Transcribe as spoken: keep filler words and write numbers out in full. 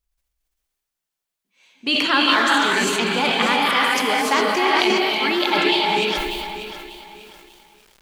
Become our student and get access to effective and free education.